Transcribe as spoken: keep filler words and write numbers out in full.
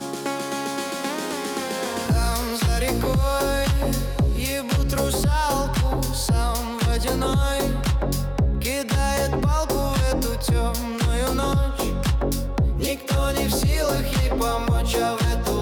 Там за рекой ебут русалку, сам водяной кидает палку в эту темную ночь. Никто не в силах ей помочь, а в эту